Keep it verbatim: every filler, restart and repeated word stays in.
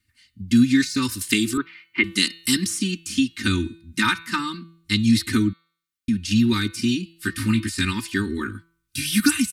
Do yourself a favor, head to m c t co dot com and use code G Y T for twenty percent off your order. Do you guys